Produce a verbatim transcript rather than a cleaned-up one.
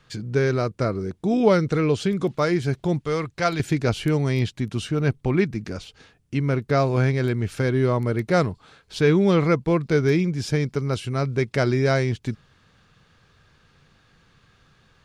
de la tarde. Cuba entre los cinco países con peor calificación en instituciones políticas y mercados en el hemisferio americano, según el reporte de Índice Internacional de Calidad Institucional.